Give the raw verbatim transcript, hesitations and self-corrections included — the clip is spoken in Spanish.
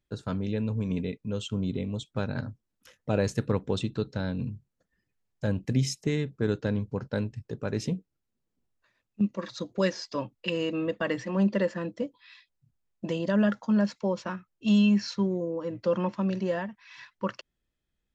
las familias nos, unire- nos uniremos para, para este propósito tan, tan triste, pero tan importante. ¿Te parece? Por supuesto, eh, me parece muy interesante de ir a hablar con la esposa y su entorno familiar, porque